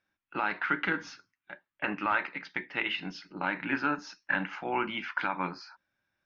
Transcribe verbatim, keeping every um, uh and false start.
like crickets, and like expectations, like lizards and fall-leaf clovers.